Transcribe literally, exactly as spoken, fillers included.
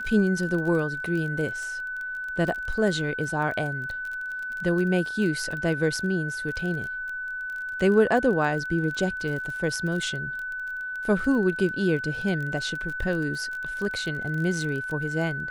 opinions of the world agree in this, that pleasure is our end, though we make use of diverse means to attain it. They would otherwise be rejected at the first motion. For who would give ear to him that should propose affliction and misery for his end?